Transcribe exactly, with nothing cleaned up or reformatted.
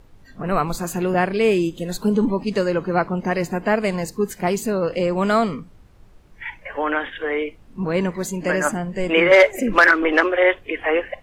Bueno, vamos a saludarle y que nos cuente un poquito de lo que va a contar esta tarde en Escuts Kaiso. Egunon. Egunon, soy... Bueno, pues interesante. Bueno, mire, sí. bueno mi nombre es Isaías